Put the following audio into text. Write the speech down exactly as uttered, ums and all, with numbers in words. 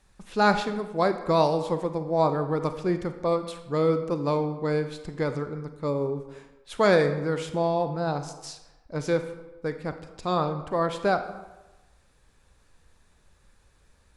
A flashing of white gulls over the water where the fleet of boats rode the low waves together in the cove, swaying their small masts as if they kept time to our step.